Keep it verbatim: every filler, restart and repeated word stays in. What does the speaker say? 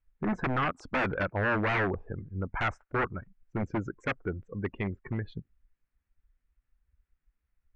Things had not sped at all well with him in the past fortnight since his acceptance of the King's commission.